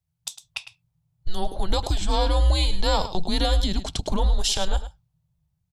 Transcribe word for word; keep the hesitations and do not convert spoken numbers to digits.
Nokunda kujwara omwenda ogw'erangi erikutukura omu mushana?